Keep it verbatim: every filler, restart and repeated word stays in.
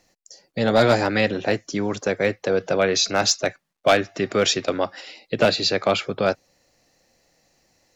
Meil on väga hea meel, et Läti juurtega ettevõte valis Nasdaq Balti börsid oma edasise kasvu toetamiseks.